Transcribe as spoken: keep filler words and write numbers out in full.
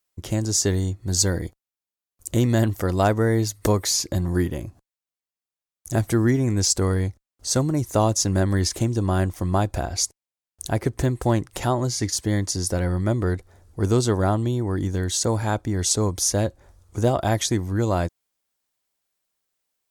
in Kansas City, Missouri. Amen for libraries, books, and reading. After reading this story, so many thoughts and memories came to mind from my past. I could pinpoint countless experiences that I remembered where those around me were either so happy or so upset without actually realizing